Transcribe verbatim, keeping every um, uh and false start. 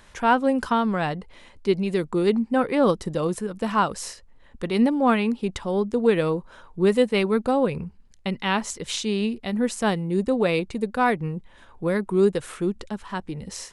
traveling comrade did neither good nor ill to those of the house. But in the morning he told the widow whither they were going, and asked if she and her son knew the way to the garden where grew the fruit of happiness.